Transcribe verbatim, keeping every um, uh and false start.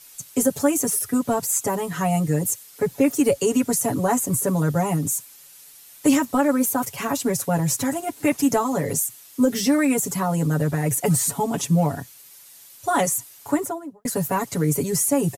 is a place to scoop up stunning high-end goods for fifty to eighty percent less than similar brands. They have buttery soft cashmere sweaters starting at fifty dollars, luxurious Italian leather bags, and so much more. Plus, Quince only works with factories that use safe,